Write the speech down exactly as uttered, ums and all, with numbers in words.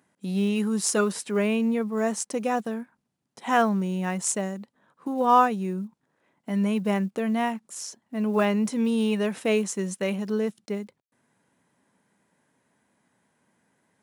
Ye who so strain your breasts together, tell me, I said, who are you? And they bent their necks, and when to me their faces they had lifted,